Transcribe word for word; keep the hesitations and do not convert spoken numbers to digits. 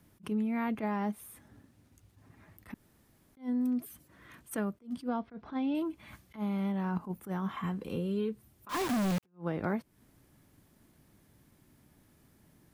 Give me your address. So thank you all for playing, and uh, hopefully I'll have a five minute giveaway or